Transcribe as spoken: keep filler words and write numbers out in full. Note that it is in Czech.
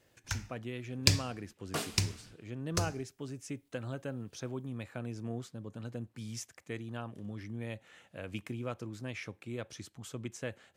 v případě, že nemá k dispozici kurz, že nemá k dispozici tenhle ten převodní mechanismus nebo tenhle ten píst, který nám umožňuje vykrývat různé šoky a přizpůsobit se